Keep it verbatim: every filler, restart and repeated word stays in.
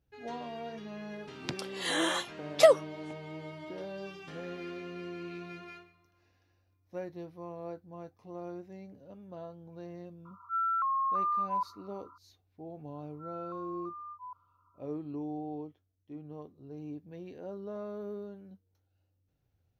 They divide my clothing among them. They cast lots for my robe. O Lord, do not leave me alone.